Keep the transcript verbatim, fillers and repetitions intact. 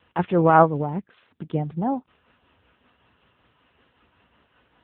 After a while, the wax began to melt.